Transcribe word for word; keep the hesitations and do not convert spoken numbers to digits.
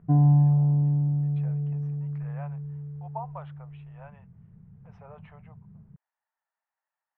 Geçer kesinlikle, yani o bambaşka bir şey. Yani mesela çocuk